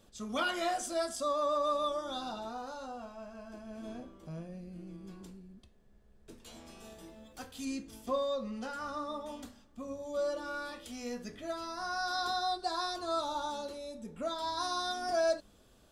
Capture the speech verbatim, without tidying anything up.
So I guess that's alright. I keep falling down, but when I hit the ground, I know I'll hit the ground.